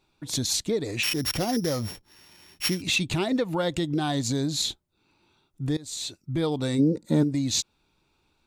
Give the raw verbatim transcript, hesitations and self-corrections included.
to skittish. It's kind of, she, she kind of recognizes this building and these